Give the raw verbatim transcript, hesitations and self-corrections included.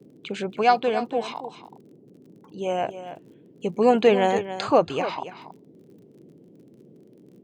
就是不要对人不好，也也不用对人特别好。